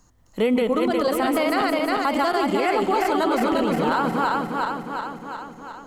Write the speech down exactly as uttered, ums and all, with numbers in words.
ரெண்டு குடும்பத்துல சண்டைனா அதுக்காக ஏழை போல சொல்லாம சொல்லுவீங்களா?